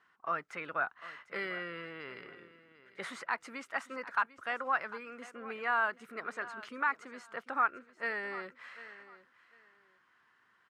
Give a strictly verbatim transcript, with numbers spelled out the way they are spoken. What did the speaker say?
og et talerør. Øh, jeg synes, aktivist er sådan et ret bredt ord. Jeg vil egentlig sådan mere definere mig selv som klimaaktivist efterhånden. Øh,